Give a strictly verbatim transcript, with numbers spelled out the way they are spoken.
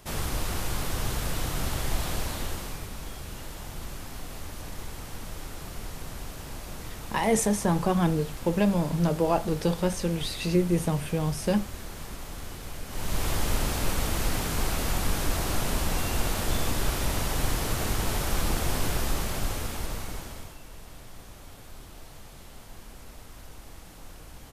Ah, ça, c'est encore un autre problème. On abordera sur le sujet des influenceurs.